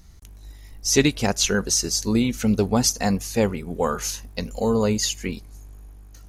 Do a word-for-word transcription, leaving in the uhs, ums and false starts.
CityCat services leave from the West End Ferry Wharf in Orleigh Street.